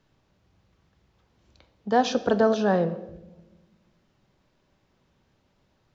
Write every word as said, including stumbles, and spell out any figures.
даша продолжаем